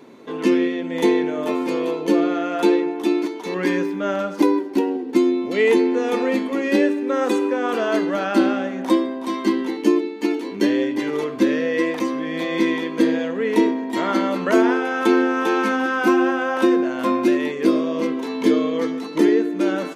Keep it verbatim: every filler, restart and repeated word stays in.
Dreaming of a white Christmas, with every Christmas card I write. May your days be merry and bright, and may all your Christmas